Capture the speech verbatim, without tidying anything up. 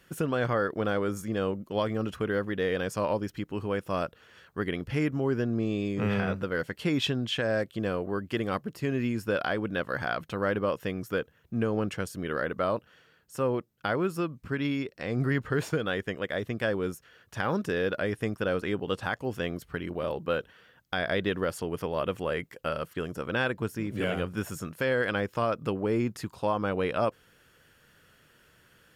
in my heart when I was, you know, logging onto Twitter every day and I saw all these people who I thought were getting paid more than me, mm. had the verification check, you know, were getting opportunities that I would never have to write about things that no one trusted me to write about. So I was a pretty angry person, I think. Like, I think I was talented. I think that I was able to tackle things pretty well, but I, I did wrestle with a lot of, like, uh, feelings of inadequacy, feeling yeah. of this isn't fair, and I thought the way to claw my way up